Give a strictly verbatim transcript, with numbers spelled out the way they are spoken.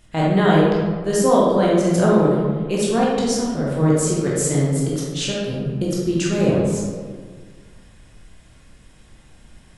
At night, the soul claims its own, its right to suffer for its secret sins, its shirking, its betrayals.